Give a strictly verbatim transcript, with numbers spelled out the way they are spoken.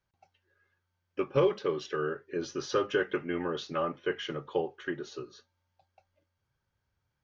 "The Poe Toaster" is the subject of numerous non-fiction occult treatises.